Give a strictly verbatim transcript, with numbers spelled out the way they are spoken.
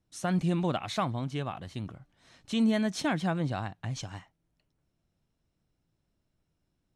三天不打上房揭瓦的性格。今天呢，倩倩问小爱：“哎，小爱，